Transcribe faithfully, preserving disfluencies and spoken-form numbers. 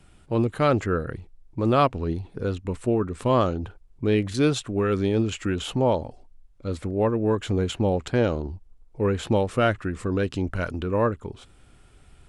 On the contrary, monopoly, as before defined, may exist where the industry is small, as the waterworks in a small town, or a small factory for making patented articles.